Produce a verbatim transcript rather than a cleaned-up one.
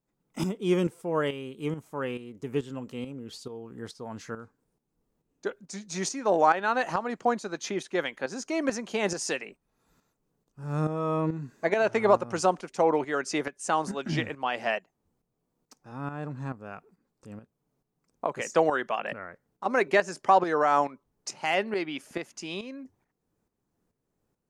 even for a even for a divisional game, you're still you're still unsure. Do, do, do you see the line on it? How many points are the Chiefs giving? Because this game is in Kansas City. Um, I got to think uh, about the presumptive total here and see if it sounds legit in my head. I don't have that. Damn it. Okay, it's, don't worry about it. All right. I'm going to guess it's probably around ten, maybe fifteen.